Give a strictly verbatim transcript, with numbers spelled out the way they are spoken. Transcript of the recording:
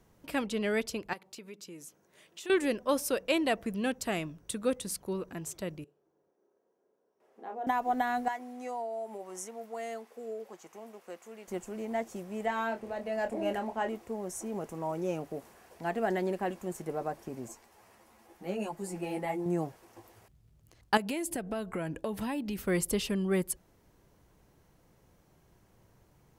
income-generating activities. Children also end up with no time to go to school and study. Nabonanga nnyo mu buzibu bw'enku ku kitundu kwe tuli tetulina kibira tubadde nga tugenda mu kalitunsi mwe tunoonye enku ng'ate bannannyini kalitunsi tebabakkiriza naye ng'enku zigenda nnyo. Against a background of high deforestation rates